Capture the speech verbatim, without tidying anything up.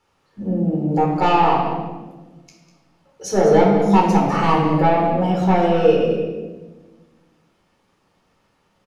อืมแล้วก็ส่วนเรื่องความสัมพันธ์ก็ไม่ค่อย